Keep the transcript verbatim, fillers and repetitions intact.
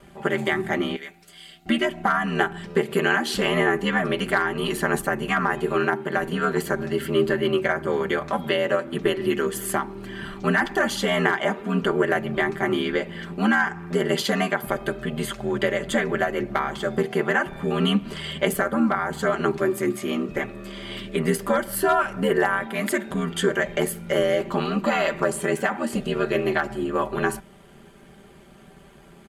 oppure Biancaneve. Peter Pan perché non ha scene, nativi americani sono stati chiamati con un appellativo che è stato definito denigratorio, ovvero i Pellirossa. Un'altra scena è appunto quella di Biancaneve, una delle scene che ha fatto più discutere, cioè quella del bacio, perché per alcuni è stato un bacio non consenziente. Il discorso della cancel culture è, è comunque può essere sia positivo che negativo. Una